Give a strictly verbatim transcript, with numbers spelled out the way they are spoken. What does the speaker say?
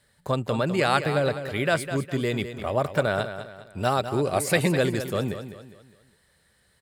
కొంతమంది ఆటగాళ్ల క్రీడాస్ఫూర్తి లేని ప్రవర్తన నాకు అసహ్యం కలిగిస్తోంది.